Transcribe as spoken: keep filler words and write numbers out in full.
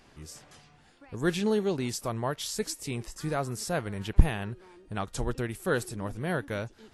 Originally released on March sixteenth, two thousand seven in Japan and October thirty-first in North America,